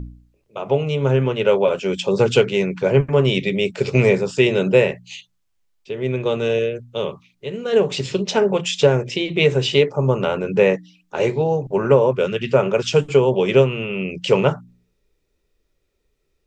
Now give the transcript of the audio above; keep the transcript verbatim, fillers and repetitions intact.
마복님 할머니라고 아주 전설적인 그 할머니 이름이 그 동네에서 쓰이는데 재밌는 거는 어 옛날에 혹시 순창고추장 티비에서 씨에프 한번 나왔는데 아이고 몰라 며느리도 안 가르쳐줘 뭐 이런 기억나?